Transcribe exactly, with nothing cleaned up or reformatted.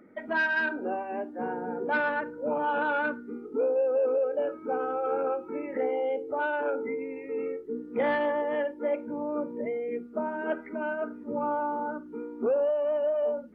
Femmes dans la croix, pour le sang fut répandu, qu'elles écoutent et passent leur foi.